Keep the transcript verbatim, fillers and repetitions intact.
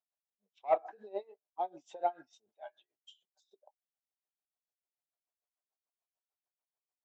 Farkı ne? Hangisi, sen hangisini tercih ediyorsun mesela?